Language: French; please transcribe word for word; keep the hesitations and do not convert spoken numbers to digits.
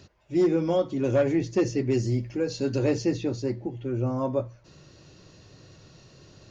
Vivement il rajustait ses besicles, se dressait sur ses courtes jambes.